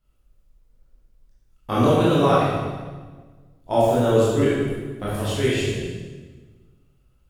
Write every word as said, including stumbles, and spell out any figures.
I'm not gonna lie, often I was gripped by frustration.